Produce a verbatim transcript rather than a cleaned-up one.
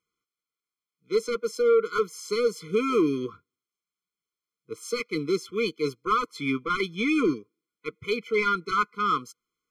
This episode of Says Who, the second this week, is brought to you by you at patreon dot com